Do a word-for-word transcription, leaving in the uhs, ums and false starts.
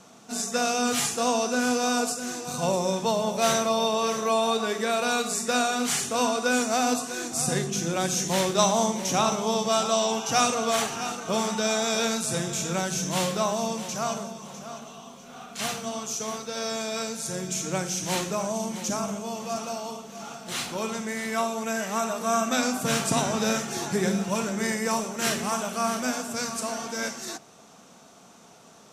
دست داده است خواب و قرار را دگر از دست داده است ذکرش مدام کرب و بلا کرب شده ذکرش مدام کرب بلا شده ذکرش مدام کرب و بلا گل میان حلقم فتاده یک گل میان حلقم فتاده